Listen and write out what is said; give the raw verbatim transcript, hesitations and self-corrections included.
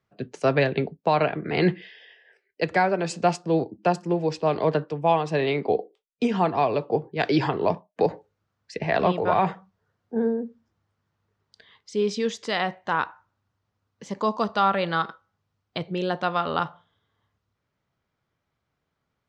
tätä vielä niin kuin paremmin. Et käytännössä tästä, tästä luvusta on otettu vaan se niin kuin ihan alku ja ihan loppu siihen elokuvaan. Mm. Siis just se, että se koko tarina, että millä tavalla